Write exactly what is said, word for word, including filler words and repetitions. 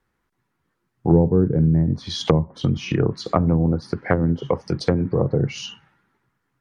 Robert and Nancy Stockton Shields are known as the parents of the ten brothers.